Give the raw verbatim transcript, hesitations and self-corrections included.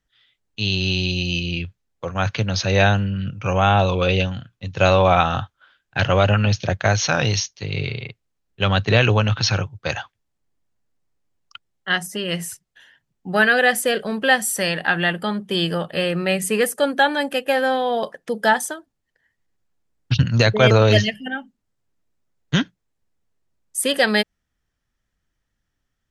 y por más que nos hayan robado o hayan entrado a, a robar a nuestra casa, este, lo material, lo bueno es que se recupera. Así es. Bueno, Graciel, un placer hablar contigo. Eh, ¿me sigues contando en qué quedó tu caso De de tu acuerdo, es. teléfono? ¿Mm? Sí, que me